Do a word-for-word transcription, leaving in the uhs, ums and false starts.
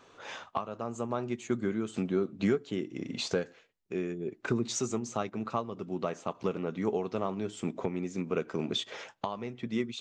Aradan zaman geçiyor, görüyorsun diyor. Diyor ki işte e, kılıçsızım, saygım kalmadı buğday saplarına diyor. Oradan anlıyorsun komünizm bırakılmış. Amentü diye bir